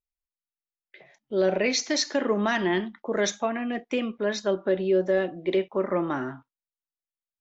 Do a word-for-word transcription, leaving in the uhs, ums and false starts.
Les restes que romanen corresponen a temples del període grecoromà.